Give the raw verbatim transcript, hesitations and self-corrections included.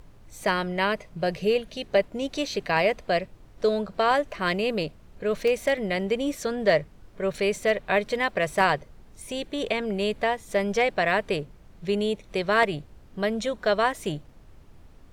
सामनाथ बघेल की पत्नी की शिकायत पर, तोंगपाल थाने में, प्रोफ़ेसर नंदिनी सुंदर, प्रोफ़ेसर अर्चना प्रसाद, सीपीएम नेता संजय पराते, विनीत तिवारी, मंजू कवासी,